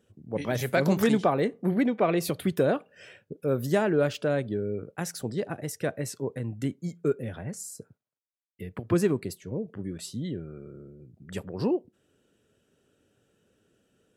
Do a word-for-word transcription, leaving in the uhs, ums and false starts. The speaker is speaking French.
Bon, bref, j'ai pas vous compris. Pouvez nous parler. Vous pouvez nous parler sur Twitter euh, via le hashtag euh, AskSondier, A S K S O N D I E R S. Et pour poser vos questions, vous pouvez aussi euh, dire bonjour.